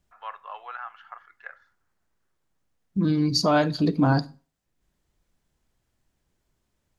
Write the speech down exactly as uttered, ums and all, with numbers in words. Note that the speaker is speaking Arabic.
برضو أولها مش حرف الكاف. امم ثواني خليك معايا.